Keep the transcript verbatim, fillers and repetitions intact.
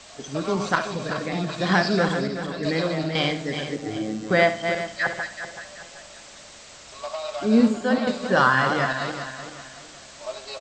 C'è voluto un sacco per organizzarlo, ci ho messo più o meno un mese comunque. In solitaria.